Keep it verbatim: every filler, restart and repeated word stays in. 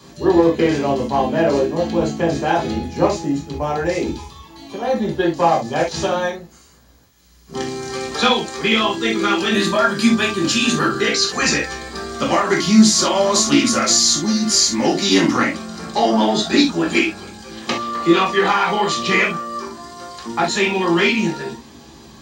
We're located on the Palmetto at Northwest tenth Avenue, just east of Modern Age. Can I be Big Bob next time? So, what do y'all think about Wendy's barbecue bacon cheeseburger? Exquisite. The barbecue sauce leaves a sweet, smoky imprint. Almost peak-licky. Get off your high horse, Jim. I'd say more radiant than